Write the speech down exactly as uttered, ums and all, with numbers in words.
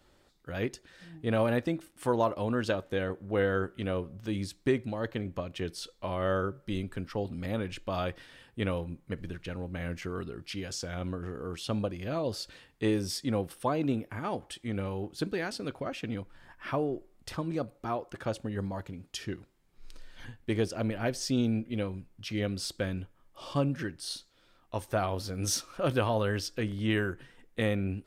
right? Mm-hmm. You know, and I think for a lot of owners out there where, you know, these big marketing budgets are being controlled and managed by, you know, maybe their general manager or their G S M or, or somebody else, is, you know, finding out, you know, simply asking the question, you know, how, tell me about the customer you're marketing to. Because, I mean, I've seen, you know, G Ms spend hundreds of thousands of dollars a year in